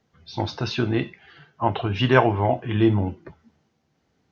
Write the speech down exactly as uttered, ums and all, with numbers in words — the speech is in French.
sont stationnés entre Villers-Auvent et Laimont.